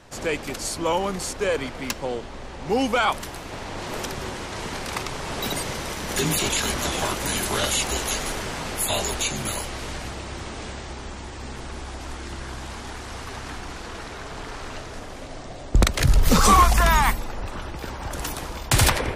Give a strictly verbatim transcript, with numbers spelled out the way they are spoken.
Let's take it slow and steady, people. Move out! Infiltrate the heartbeat of Rashnik. Follow Juno.